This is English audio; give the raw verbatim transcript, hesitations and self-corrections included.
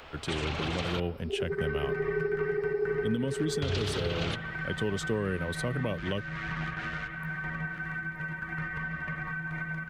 or two, but you want to go and check them out. In the most recent episode, I told a story and I was talking about luck.